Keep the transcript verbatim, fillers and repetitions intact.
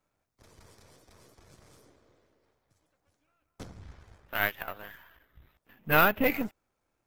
Sorry, Tyler. No, I'm taking